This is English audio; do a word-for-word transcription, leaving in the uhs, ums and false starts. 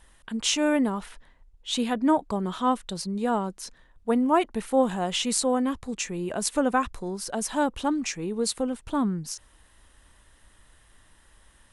And sure enough, she had not gone a half dozen yards, when right before her she saw an apple tree as full of apples as her plum tree was full of plums.